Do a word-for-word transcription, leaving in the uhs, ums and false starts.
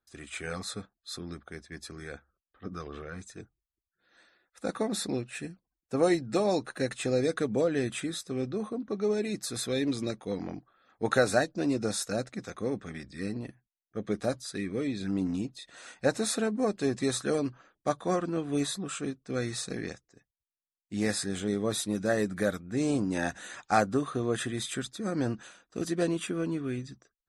Встречался, с улыбкой ответил я. Продолжайте. В таком случае твой долг, как человека более чистого духом, поговорить со своим знакомым, указать на недостатки такого поведения, попытаться его изменить. Это сработает, если он покорно выслушает твои советы. Если же его снедает гордыня, а дух его чересчур темен, то у тебя ничего не выйдет.